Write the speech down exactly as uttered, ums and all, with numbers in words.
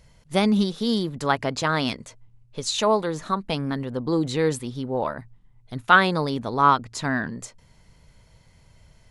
Then he heaved like a giant, his shoulders humping under the blue jersey he wore, and finally the log turned.